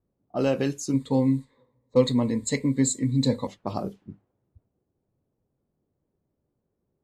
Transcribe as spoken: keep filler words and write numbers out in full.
aller Weltsymptomen sollte man den Zeckenbiss im Hinterkopf behalten.